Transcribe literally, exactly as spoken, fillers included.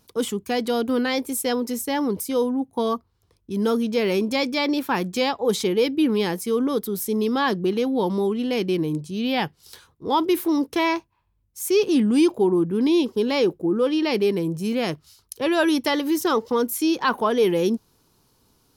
oṣù kẹjọ ọdún nineteen seventy seven tí orúkọ ìnagijẹ rẹ̀ ń jẹ́ Jennifer jẹ́ òṣèrébìnrin àti olóòtú sinimá àgbéléwò ọmọ orílẹ̀-èdè Nàìjíríà. Wọ́n bí Fúnkẹ́ sí ìlú Ìkòròdú ní ìpínlẹ̀ Èkó lórílẹ̀-èdè Nàìjíríà. Eré orí tẹlifíṣàn kan tí àkọlé rẹ̀ ń